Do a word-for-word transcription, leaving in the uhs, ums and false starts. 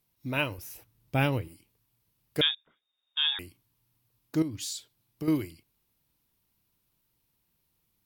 mouth, bowie, go- goose, buoy.